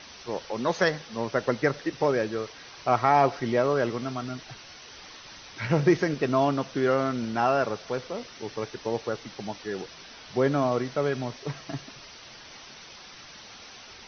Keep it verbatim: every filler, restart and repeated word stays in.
o, o no sé, no, o sea, cualquier tipo de ayuda, ajá, auxiliado de alguna manera. Pero dicen que no, no obtuvieron nada de respuestas, o sea, que todo fue así como que, bueno, ahorita vemos.